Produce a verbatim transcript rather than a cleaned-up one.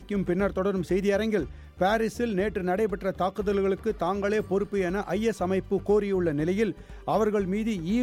பின்னர் தொடரும் செய்தி அரங்கில் பாரிஸில் நேற்று நடைபெற்ற தாக்குதல்களுக்கு தாங்களே பொறுப்பு என ஐ எஸ் அமைப்பு கோரியுள்ள நிலையில் அவர்கள் மீது